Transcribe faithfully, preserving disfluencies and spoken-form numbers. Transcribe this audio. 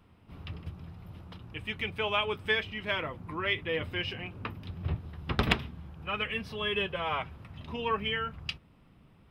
If you can fill that with fish, you've had a great day of fishing. Another insulated uh, cooler here.